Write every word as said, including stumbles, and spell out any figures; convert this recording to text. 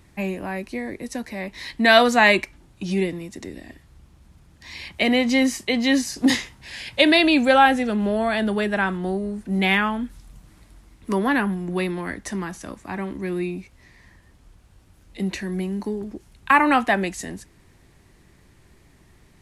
hey, like, you're, it's okay. No, it was like, you didn't need to do that. And it just, it just, it made me realize even more in the way that I move now. But one, I'm way more to myself. I don't really intermingle. I don't know if that makes sense.